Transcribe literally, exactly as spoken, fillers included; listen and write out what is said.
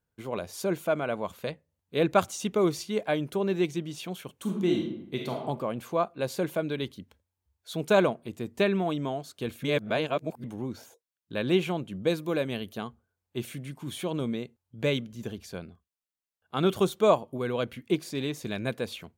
toujours la seule femme à l'avoir fait. Et elle participa aussi à une tournée d'exhibition sur tout le pays, étant encore une fois la seule femme de l'équipe. Son talent était tellement immense qu'elle fut Babe Ruth, la légende du baseball américain, et fut du coup surnommée Babe Didrikson. Un autre sport où elle aurait pu exceller, c'est la natation.